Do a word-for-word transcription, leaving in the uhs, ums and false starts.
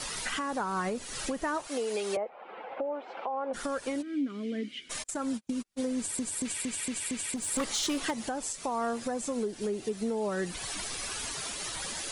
Had I, without meaning it, forced on her inner knowledge some deeply which she had thus far resolutely ignored.